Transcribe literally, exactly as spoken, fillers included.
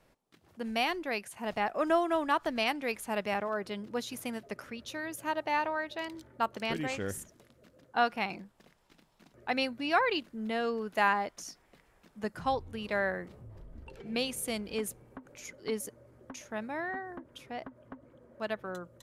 The mandrakes had a bad... Oh, no, no, not the mandrakes had a bad origin. Was she saying that the creatures had a bad origin? Not the mandrakes? Pretty sure. Okay. I mean, we already know that the cult leader, Mason, is... Tr is Tremor? Tre whatever